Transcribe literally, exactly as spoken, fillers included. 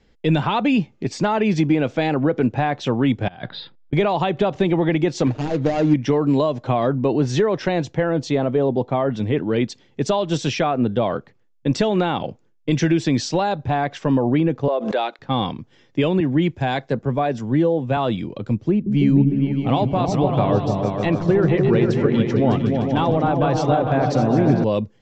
In the hobby, it's not easy being a fan of ripping packs or repacks. We get all hyped up thinking we're going to get some high-value Jordan Love card, but with zero transparency on available cards and hit rates, it's all just a shot in the dark. Until now, introducing Slab Packs from Arena Club dot com, the only repack that provides real value, a complete view on all possible cards, and clear hit rates for each one. Now when I buy Slab Packs on Arena Club,